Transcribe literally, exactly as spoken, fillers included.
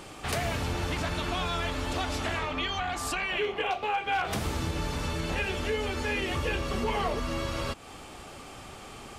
ten, he's at the five, touchdown U S C! You got my back! It is you and me against the world!